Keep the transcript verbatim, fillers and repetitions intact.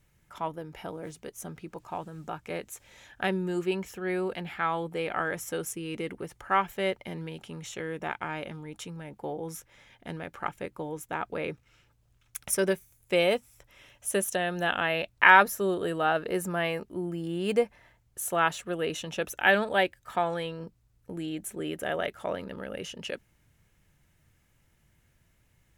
call them pillars, but some people call them buckets, I'm moving through and how they are associated with profit and making sure that I am reaching my goals and my profit goals that way. So the fifth system that I absolutely love is my lead slash relationships. I don't like calling leads leads. I like calling them relationships.